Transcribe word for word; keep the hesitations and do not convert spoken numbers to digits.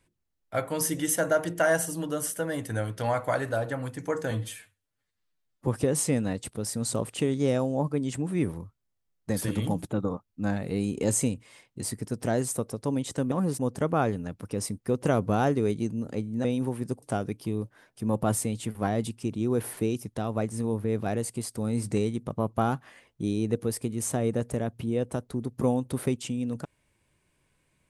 a conseguir se adaptar a essas mudanças também, entendeu? Então a qualidade é muito importante. Porque assim, né? Tipo assim, o software ele é um organismo vivo dentro do Sim, computador, né? E assim, isso que tu traz está totalmente também ao mesmo trabalho, né? Porque assim, porque o trabalho, ele, n- ele não é envolvido com nada que o que o meu paciente vai adquirir o efeito e tal, vai desenvolver várias questões dele, papapá, e depois que ele sair da terapia, tá tudo pronto, feitinho,